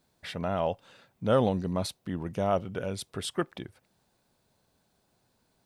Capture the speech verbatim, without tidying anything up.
rationale no longer must be regarded as prescriptive.